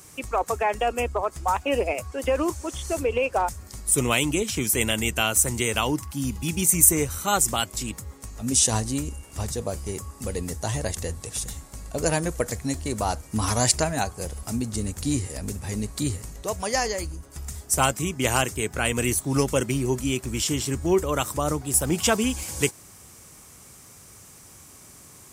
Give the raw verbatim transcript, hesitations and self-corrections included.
की प्रोपेगेंडा में बहुत माहिर है, तो जरूर कुछ तो मिलेगा। सुनवाएंगे शिवसेना नेता संजय राउत की बीबीसी से खास बातचीत। अमित शाह जी भाजपा के बड़े नेता है, राष्ट्रीय अध्यक्ष है। अगर हमें पटकने की बात महाराष्ट्र में आकर अमित जी ने की है, अमित भाई ने की है, तो अब मजा आ जाएगी। साथ ही बिहार के प्राइमरी स्कूलों पर भी होगी एक विशेष रिपोर्ट और अखबारों की समीक्षा भी।